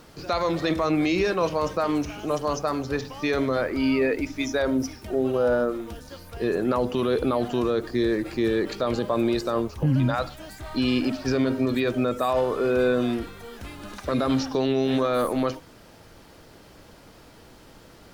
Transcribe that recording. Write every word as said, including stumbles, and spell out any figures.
Estávamos em pandemia, nós lançámos, nós lançámos este tema e, e fizemos um... um na altura, na altura que, que, que estávamos em pandemia, estávamos confinados, uhum. e, e precisamente no dia de Natal um, andámos com uma, umas